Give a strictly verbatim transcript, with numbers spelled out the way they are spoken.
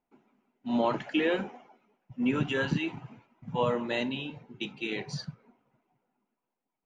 Montclair, New Jersey for many decades.